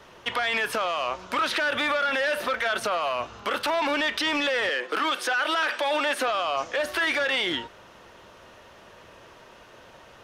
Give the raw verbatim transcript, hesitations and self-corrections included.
पाइनेछ। पुरस्कार विवरण यस प्रकार छ। प्रथम हुने टिमले रु चार लाख पाउनेछ। यस्तै गरी